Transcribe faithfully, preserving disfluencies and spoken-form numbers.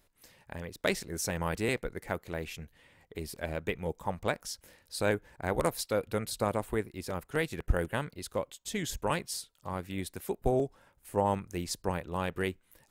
Um, it's basically the same idea, but the calculation is uh, a bit more complex. So uh, what I've done to start off with is I've created a program. It's got two sprites. I've used the football from the sprite library,